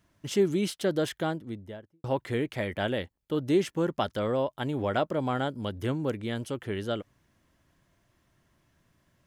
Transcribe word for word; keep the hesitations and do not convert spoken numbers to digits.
एकुणशे वीसच्या दशकांत विद्यार्थी हो खेळ खेळटाले, तो देशभर पातळ्ळो आनी व्हडा प्रमाणांत मध्यमवर्गियांचो खेळ जालो.